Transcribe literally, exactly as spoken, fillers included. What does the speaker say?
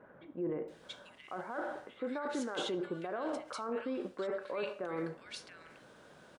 unit. Our harp should not be mounted to metal, concrete, brick, or stone.